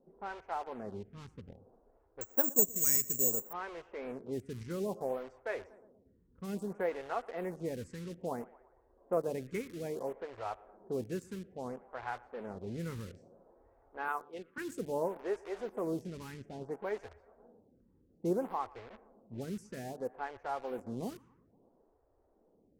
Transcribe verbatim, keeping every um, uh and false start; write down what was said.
time travel may be possible. The simplest way to build a time machine is to drill a hole in space. Concentrate enough energy at a single point so that a gateway opens up to a distant point, perhaps in another universe. Now, in principle, this is a solution of Einstein's equations. Stephen Hawking once said that time travel is not